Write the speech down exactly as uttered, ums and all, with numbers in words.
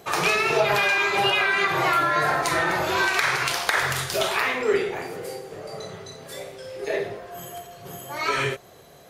So angry, angry. Okay?